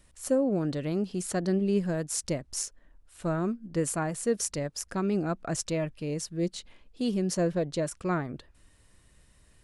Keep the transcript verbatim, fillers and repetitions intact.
So wondering, he suddenly heard steps, firm, decisive steps coming up a staircase which he himself had just climbed.